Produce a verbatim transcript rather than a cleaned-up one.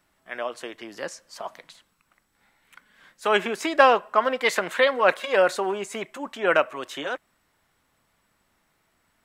and also it uses sockets. So, if you see the communication framework here, so we see two tiered approach here.